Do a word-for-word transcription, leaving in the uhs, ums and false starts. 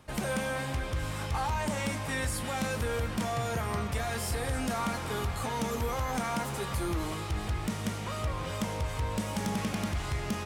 I hate this weather, but I'm guessing that the cold will have to do.